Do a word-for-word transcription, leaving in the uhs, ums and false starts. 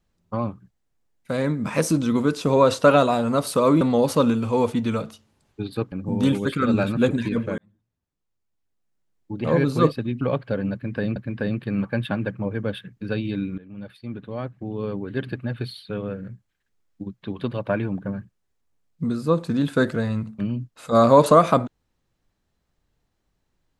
اه. فاهم؟ بحس جوجوفيتش هو اشتغل على نفسه قوي لما وصل للي هو فيه دلوقتي. بالظبط، يعني هو دي هو الفكرة اشتغل اللي على نفسه خلتني كتير احبه فعلا. يعني. ودي اه حاجة بالظبط. كويسة ليك له أكتر، إنك أنت يمكن أنت يمكن ما كانش عندك موهبة ش- زي المنافسين بتوعك، و- وقدرت تنافس، آه، وت- وتضغط عليهم كمان. بالظبط دي الفكرة يعني. مم. فهو بصراحة